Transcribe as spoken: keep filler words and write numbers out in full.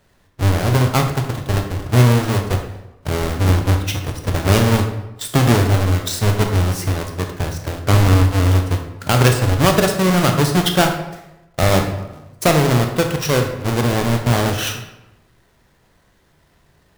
Ale ak pochopiteľne nemôžete čítať teda menu studio zavináč slobodný vysielač bodka es ká, tam môžete adresovať. No a teraz spomínaná pesnička. Samozrejme, toto, čo hovorilo Michal,